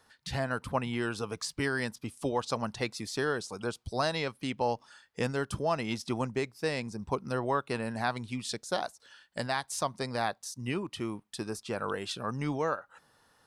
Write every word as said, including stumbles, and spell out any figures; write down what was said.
ten or twenty years of experience before someone takes you seriously. There's plenty of people in their twenties doing big things and putting their work in and having huge success. And that's something that's new to, to this generation, or newer.